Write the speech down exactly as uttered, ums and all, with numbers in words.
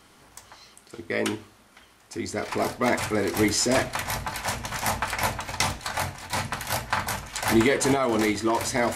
So again, tease that plug back, let it reset. And you get to know on these locks how